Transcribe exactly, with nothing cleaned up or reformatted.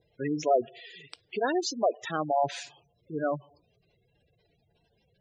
But he's like, can I have some like time off, you know?